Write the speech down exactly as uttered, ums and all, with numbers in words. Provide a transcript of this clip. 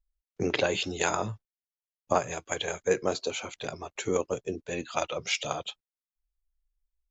Im gleichen Jahr war er bei der Weltmeisterschaft der Amateure in Belgrad am Start.